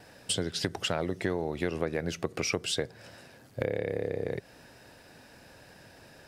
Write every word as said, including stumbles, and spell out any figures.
Συνέντευξη τύπου ξαναλέω και ο Γιώργος Βαγιαννής που εκπροσώπησε ε,